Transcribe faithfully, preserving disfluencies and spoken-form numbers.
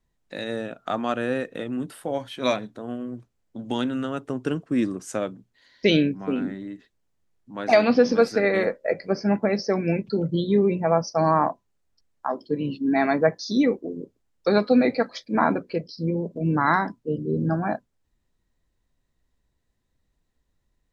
é, a maré é muito forte lá, então o banho não é tão tranquilo, sabe? Sim, sim. Mas, mas, É, eu não sei se mas é bem. você é que você não conheceu muito o Rio em relação a- ao turismo, né? Mas aqui o, eu já estou meio que acostumada, porque aqui o, o mar, ele não é